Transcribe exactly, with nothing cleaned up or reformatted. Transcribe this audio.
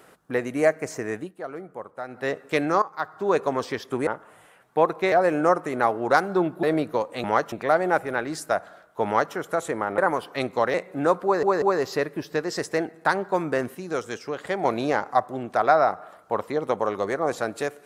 le diría que se dedique a lo importante, que no actúe como si estuviera, porque del Norte inaugurando un académico en, como ha hecho en clave nacionalista, como ha hecho esta semana, éramos en Corea, no puede, puede, puede ser que ustedes estén tan convencidos de su hegemonía apuntalada, por cierto, por el gobierno de Sánchez,